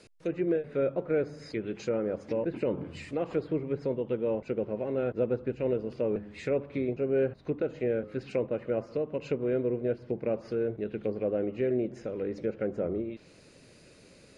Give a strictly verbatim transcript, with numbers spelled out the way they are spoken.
Wchodzimy w okres, kiedy trzeba miasto wysprzątać. Nasze służby są do tego przygotowane, zabezpieczone zostały środki. Żeby skutecznie wysprzątać miasto, potrzebujemy również współpracy nie tylko z radami dzielnic, ale i z mieszkańcami.